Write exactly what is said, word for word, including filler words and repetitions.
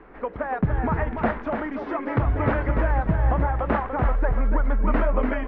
Go past my A K told me to shut me up, so niggas have. I'm having long conversations with Mister Millimeter.